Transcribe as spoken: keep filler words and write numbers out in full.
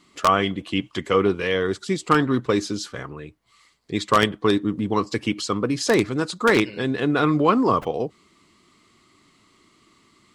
trying to keep Dakota there because he's trying to replace his family. He's trying to play, he wants to keep somebody safe, and that's great. And and on one level,